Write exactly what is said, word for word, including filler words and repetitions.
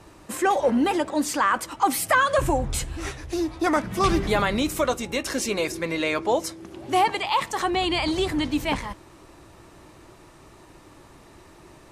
Flo onmiddellijk ontslaat op staande voet. Ja, maar Florrie... Ja, maar niet voordat hij dit gezien heeft, meneer Leopold. We hebben de echte gemene en liegende die veggen.